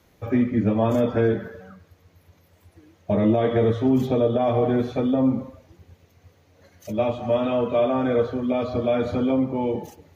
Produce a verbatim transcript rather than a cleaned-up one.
की जमानत है और अल्लाह के रसूल सल्लल्लाहु अलैहि वसल्लम, अल्लाह सुब्हानहू व तआला ने रसूलुल्लाह सल्लल्लाहु अलैहि वसल्लम को